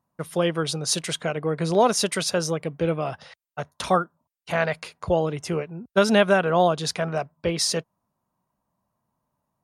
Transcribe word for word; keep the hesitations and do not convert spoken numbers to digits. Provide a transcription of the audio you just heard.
flavors in the citrus category, because a lot of citrus has like a bit of a, a tart tannic quality to it, and it doesn't have that at all. It's just kind of that base citrus.